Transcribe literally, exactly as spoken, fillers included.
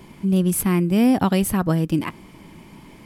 نویسنده آقای صباح الدین